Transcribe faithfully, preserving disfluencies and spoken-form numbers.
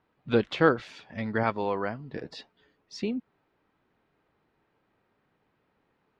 The turf and gravel around it seemed